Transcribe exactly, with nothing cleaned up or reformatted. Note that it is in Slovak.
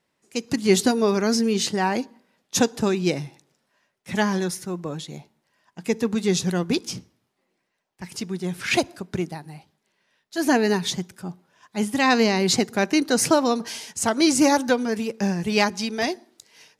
Keď prídeš domov, rozmýšľaj, čo to je kráľovstvo Božie. A keď to budeš robiť, tak ti bude všetko pridané. Čo znamená všetko? Aj zdravie, aj všetko. A týmto slovom sa my s Jardom riadíme.